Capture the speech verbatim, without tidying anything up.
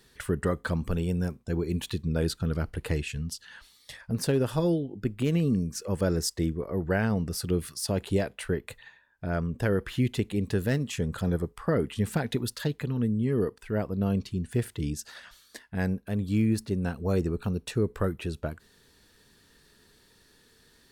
for a drug company in that they were interested in those kind of applications. And so the whole beginnings of L S D were around the sort of psychiatric um, therapeutic intervention kind of approach. And in fact, it was taken on in Europe throughout the nineteen fifties and, and used in that way. There were kind of two approaches back